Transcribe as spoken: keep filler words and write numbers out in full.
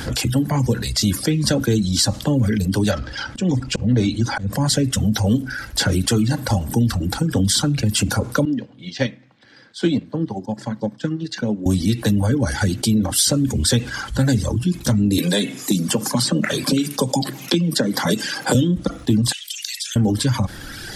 其中包括嚟自非洲嘅二十多位領導人、中國總理以及係巴西總統齊聚一堂，共同推動新嘅全球金融議程。雖然東道國法國將呢次嘅會議定位為係建立新共識，但係由於近年嚟連續發生危機，各國經濟體響不斷債務之下，